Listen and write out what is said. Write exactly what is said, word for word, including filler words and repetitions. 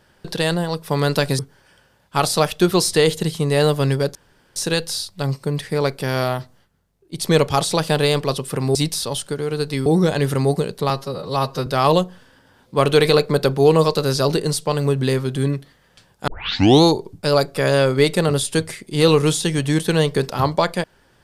trainen eigenlijk. Op het moment dat je hartslag te veel stijgt richting het einde van je wedstrijd, dan kun je eigenlijk uh, iets meer op hartslag gaan rijden in plaats op vermogen. Je ziet als coureur dat je ogen en je vermogen het laten, laten dalen, waardoor je eigenlijk met de boog nog altijd dezelfde inspanning moet blijven doen. En zo eigenlijk uh, weken en een stuk heel rustig je duurtrein kunt aanpakken.